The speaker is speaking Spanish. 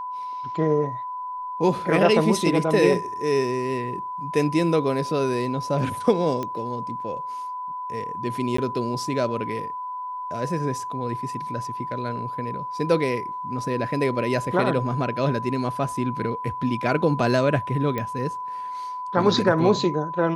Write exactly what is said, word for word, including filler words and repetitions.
¿Qué Uf, crees es que re hace difícil, música ¿viste? también? Eh, te entiendo con eso de no saber cómo, cómo tipo, eh, definir tu música porque a veces es como difícil clasificarla en un género. Siento que, no sé, la gente que por ahí hace géneros Claro, más marcados la tiene más fácil, pero explicar con palabras qué es lo que haces, la como que música tenés es como... música, realmente.